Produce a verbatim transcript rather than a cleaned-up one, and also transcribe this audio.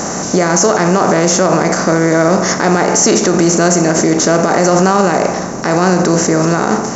ya, so I'm not very sure of my career. I might switch to business in the future, but as of now, like I want to do film lah.